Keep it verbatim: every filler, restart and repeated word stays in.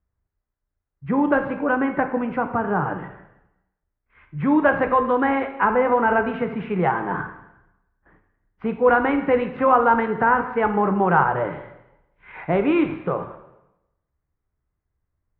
Giuda sicuramente ha cominciato a parlare. Giuda, secondo me, aveva una radice siciliana. Sicuramente iniziò a lamentarsi e a mormorare. Hai visto?